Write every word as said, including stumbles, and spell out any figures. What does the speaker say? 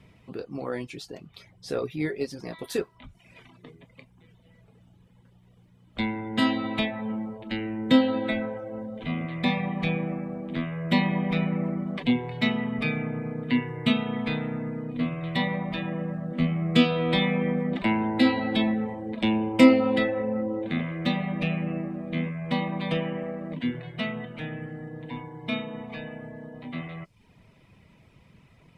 a bit more interesting. So here is example two.